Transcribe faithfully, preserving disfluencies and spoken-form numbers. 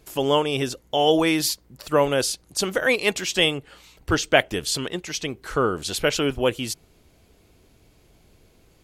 Filoni has always thrown us some very interesting perspectives, some interesting curves, especially with what he's